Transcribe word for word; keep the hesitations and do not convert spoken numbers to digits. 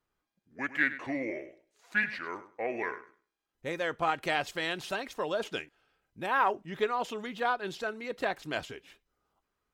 Wicked Cool Feature Alert. Hey there, podcast fans. Thanks for listening. Now, you can also reach out and send me a text message.